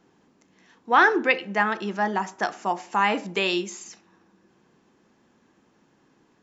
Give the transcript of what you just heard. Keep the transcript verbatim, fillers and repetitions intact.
one breakdown even lasted for five days